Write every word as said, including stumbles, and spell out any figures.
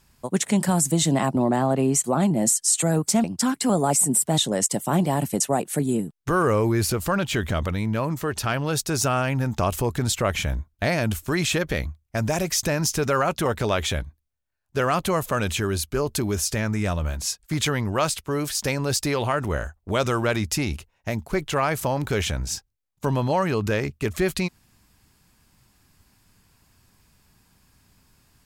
which can cause vision abnormalities, blindness, stroke, tempting. Talk to a licensed specialist to find out if it's right for you. Burrow is a furniture company known for timeless design and thoughtful construction, and free shipping, and that extends to their outdoor collection. Their outdoor furniture is built to withstand the elements, featuring rust-proof stainless steel hardware, weather-ready teak, and quick-dry foam cushions. For Memorial Day, get fifteen